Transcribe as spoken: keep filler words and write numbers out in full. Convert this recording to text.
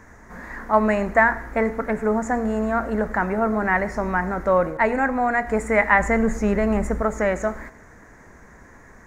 Aumenta el, el flujo sanguíneo y los cambios hormonales son más notorios. Hay una hormona que se hace lucir en ese proceso